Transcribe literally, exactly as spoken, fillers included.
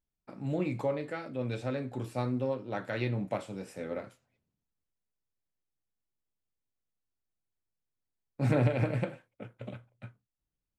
muy icónica donde salen cruzando la calle en un paso de cebra.